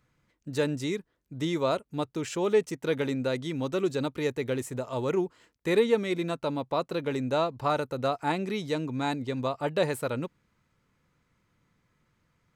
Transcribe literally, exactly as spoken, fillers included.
ಜಂಜೀರ್, ದೀವಾರ್ ಮತ್ತು ಶೋಲೆ ಚಿತ್ರಗಳಿಂದಾಗಿ ಮೊದಲು ಜನಪ್ರಿಯತೆ ಗಳಿಸಿದ ಅವರು, ತೆರೆಯ ಮೇಲಿನ ತಮ್ಮ ಪಾತ್ರಗಳಿಂದ ಭಾರತದ ಆಂಗ್ರೀ ಯಂಗ್ ಮ್ಯಾನ್ ಎಂಬ ಅಡ್ಡಹೆಸರನ್ನು ಪಡೆದರು.